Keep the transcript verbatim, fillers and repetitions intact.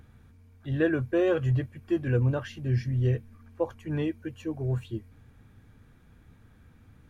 Il est le père du député de la Monarchie de Juillet, Fortuné Petiot-Groffier.